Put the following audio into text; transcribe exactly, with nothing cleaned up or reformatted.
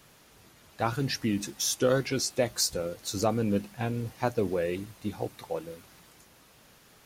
Darin spielt Sturgis Dexter zusammen mit Anne Hathaway die Hauptrolle.